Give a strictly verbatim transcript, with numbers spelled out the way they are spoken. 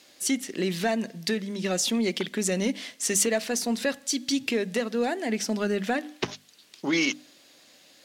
Cite les vannes de l'immigration il y a quelques années. C'est, c'est la façon de faire typique d'Erdogan, Alexandre Delval ? Oui.